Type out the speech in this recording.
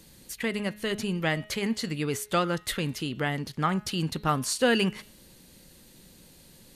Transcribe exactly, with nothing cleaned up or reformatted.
It's trading at thirteen rand ten to the U S dollar, twenty rand nineteen to pound sterling.